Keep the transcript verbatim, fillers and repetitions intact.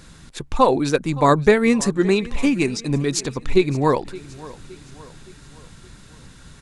Suppose that the barbarians had remained pagans in the midst of a pagan world.